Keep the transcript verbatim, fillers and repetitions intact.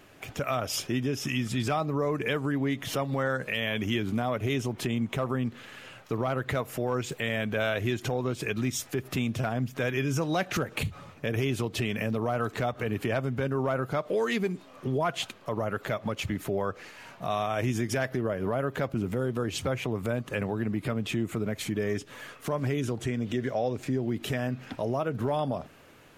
to us. He just he's, he's on the road every week somewhere, and he is now at Hazeltine covering the Ryder Cup for us, and uh, he has told us at least fifteen times that it is electric at Hazeltine and the Ryder Cup. And if you haven't been to a Ryder Cup or even watched a Ryder Cup much before, uh, he's exactly right. The Ryder Cup is a very, very special event, and we're going to be coming to you for the next few days from Hazeltine and give you all the feel we can. A lot of drama